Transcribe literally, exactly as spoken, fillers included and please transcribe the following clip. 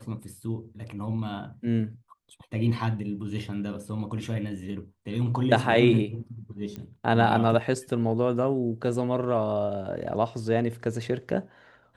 في السوق، لكن هم امم مش محتاجين حد للبوزيشن ده، بس هم كل شويه ينزلوا تلاقيهم كل ده اسبوعين حقيقي. بينزلوا بوزيشن. انا انا ما لاحظت الموضوع ده وكذا مره الاحظه يعني في كذا شركه.